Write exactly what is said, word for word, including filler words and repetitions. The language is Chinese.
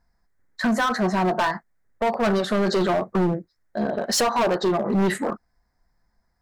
成箱成箱的搬，包括你说的这种嗯呃消耗的这种衣服。